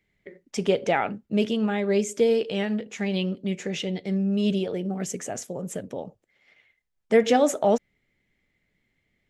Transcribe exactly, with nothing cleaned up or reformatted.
to get down, making my race day and training nutrition immediately more successful and simple. Their gels also